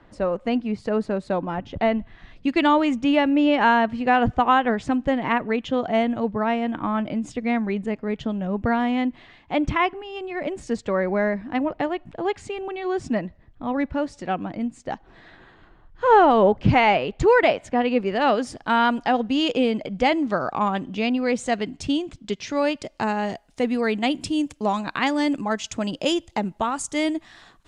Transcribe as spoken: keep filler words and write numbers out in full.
So thank you so, so, so much. And you can always D M me uh, if you got a thought or something at Rachel N. O'Brien on Instagram. Reads like Rachel No Bryan. And tag me in your Insta story where I, I, like, I like seeing when you're listening. I'll repost it on my Insta. Okay, tour dates. Got to give you those. Um, I will be in Denver on January seventeenth, Detroit, uh, February nineteenth, Long Island, March twenty-eighth, and Boston